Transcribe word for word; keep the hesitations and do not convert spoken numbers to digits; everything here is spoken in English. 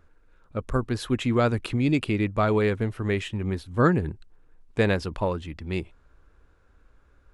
a purpose which he rather communicated by way of information to Miss Vernon than as apology to me.